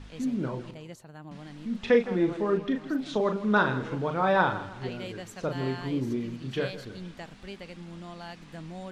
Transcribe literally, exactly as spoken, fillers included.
You know, you take me for a different sort of man from what I am, he added, suddenly gloomy and dejected.